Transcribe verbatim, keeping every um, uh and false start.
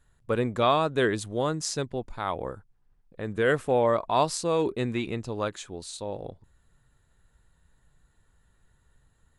But in God there is one simple power, and therefore also in the intellectual soul.